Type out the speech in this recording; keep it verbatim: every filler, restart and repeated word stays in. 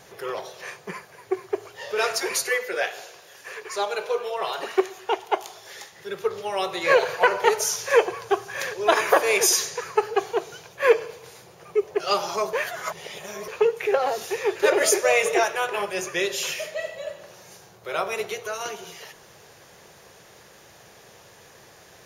girl. But I'm too extreme for that. So I'm going to put more on. I'm going to put more on the uh, armpits, a little on the face. Oh, oh God. Pepper spray's got nothing on this bitch. But I'm going to get the...